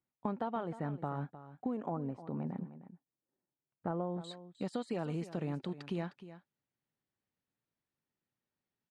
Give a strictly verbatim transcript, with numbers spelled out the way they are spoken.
on tavallisempaa kuin onnistuminen. Talous- ja sosiaalihistorian tutkija